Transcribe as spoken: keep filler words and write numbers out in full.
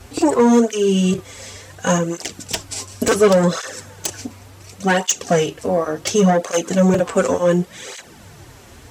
on the um, the little latch plate or keyhole plate that I'm going to put on